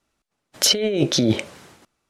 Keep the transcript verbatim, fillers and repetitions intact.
地域